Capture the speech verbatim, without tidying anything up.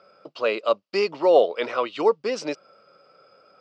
play a big role in how your business